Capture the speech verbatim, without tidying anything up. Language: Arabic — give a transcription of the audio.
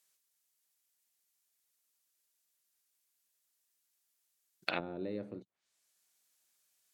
آآ ليّا في ال